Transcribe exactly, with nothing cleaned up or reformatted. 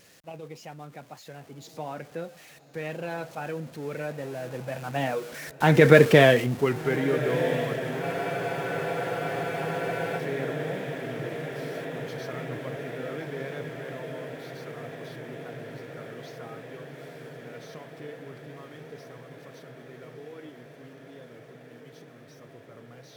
dato che siamo anche appassionati di sport, per fare un tour del, del Bernabéu, anche perché in quel periodo non ci saranno partite da vedere, però ci sarà la possibilità di visitare lo stadio. Eh, so che ultimamente stavano facendo dei lavori e quindi ad alcuni amici non è stato permesso